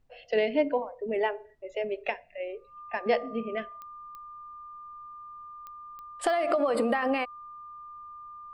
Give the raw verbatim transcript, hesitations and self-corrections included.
cho đến hết câu hỏi thứ mười lăm để xem mình cảm thấy cảm nhận như thế nào. Sau đây cô mời chúng ta nghe